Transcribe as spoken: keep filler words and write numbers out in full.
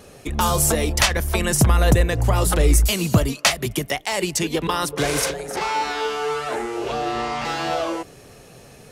I'll say, tired of feeling smaller than the crowd's face. Anybody Abby, get the Addy to your mom's place.